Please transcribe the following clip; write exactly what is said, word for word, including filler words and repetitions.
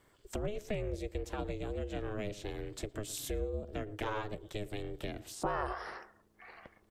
Three things you can tell the younger generation to pursue their God-given gifts.